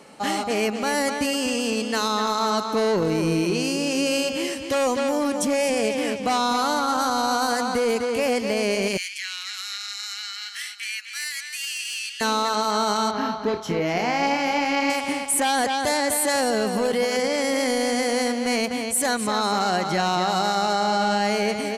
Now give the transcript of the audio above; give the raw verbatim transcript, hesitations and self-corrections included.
ए Medina कोई तो मुझे बांध के ले जा, ए मदीना कुछ ऐसा तसव्वुर में समा जाए।